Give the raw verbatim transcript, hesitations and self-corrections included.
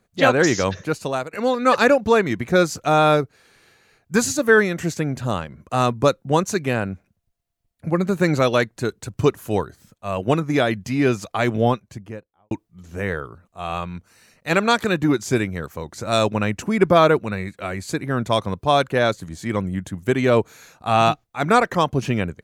Yeah, there you go. Just to laugh at. Well, no, I don't blame you because uh, this is a very interesting time. Uh, but once again, one of the things I like to to put forth, uh, one of the ideas I want to get out there, um, and I'm not going to do it sitting here, folks. Uh, when I tweet about it, when I, I sit here and talk on the podcast, if you see it on the YouTube video, uh, I'm not accomplishing anything.